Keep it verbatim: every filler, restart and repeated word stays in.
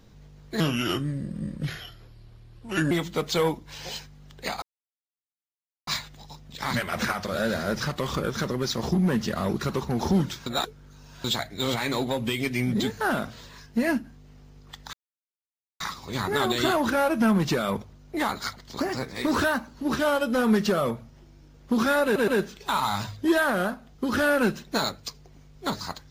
Ik weet niet of dat zo... Ja. ja. Nee, maar het gaat, het, gaat toch, het gaat toch best wel goed met je, ouwe. Het gaat toch gewoon goed? Nou, er, zijn, er zijn ook wel dingen die natuurlijk... Ja, ja. Ja, nou, nou nee. hoe, hoe gaat het nou met jou? Ja, dat gaat, dat gaat, hoe, ga, hoe gaat het nou met jou? Hoe gaat het? Ja. Ja, hoe gaat het? Nou, nou het gaat